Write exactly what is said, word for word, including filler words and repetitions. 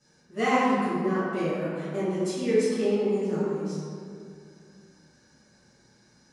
That he could not bear, and the tears came in his eyes.